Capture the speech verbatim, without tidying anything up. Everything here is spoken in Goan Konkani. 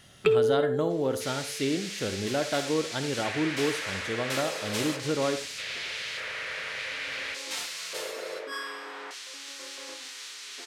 दोन हजार णव वर्सा सेन शर्मिला टागोर आनी राहुल बोस हांचेवांगडा अनिरुद्ध रॉय